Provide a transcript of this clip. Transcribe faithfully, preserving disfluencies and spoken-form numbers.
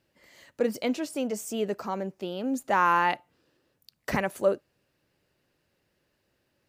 But it's interesting to see the common themes that kind of float